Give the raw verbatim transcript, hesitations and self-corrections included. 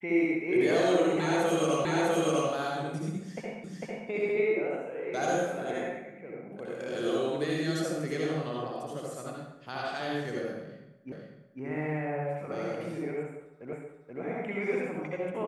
ايه دي يا اول حاجه تضرب حاجه تضرب معاهم دي. انت ايه عارف آه، معاك كمل. الاغنيه دي مثلا تجيبها من اربعتاشر سنه، ح- حاجه كده يعني. يا الواحد كبر يا اسطى، الواحد الواحد كبر يا اسطى بجد.